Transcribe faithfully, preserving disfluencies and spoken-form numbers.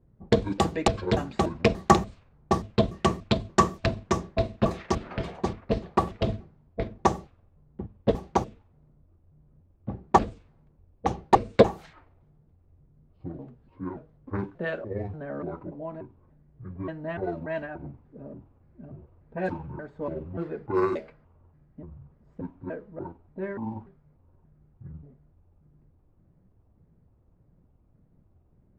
Big thumbs up. That on there wanted, and now I ran out of uh, uh, pad there, so I move it back. Set that right there.